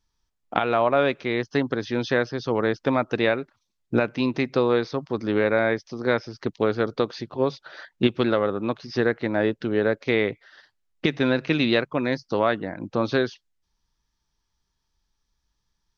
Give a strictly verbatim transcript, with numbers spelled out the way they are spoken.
A la hora de que esta impresión se hace sobre este material, la tinta y todo eso, pues libera estos gases que pueden ser tóxicos y pues la verdad no quisiera que nadie tuviera que, que tener que lidiar con esto, vaya. Entonces,